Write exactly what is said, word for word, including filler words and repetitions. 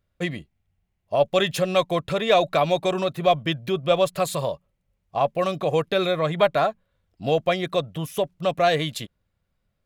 କହିବି, ଅପରିଚ୍ଛନ୍ନ କୋଠରୀ ଆଉ କାମ କରୁନଥିବା ବିଦ୍ୟୁତ୍ ବ୍ୟବସ୍ଥା ସହ ଆପଣଙ୍କ ହୋଟେଲରେ ରହିବାଟା ମୋ ପାଇଁ ଏକ ଦୁଃସ୍ୱପ୍ନ ପ୍ରାୟ ହେଇଚି।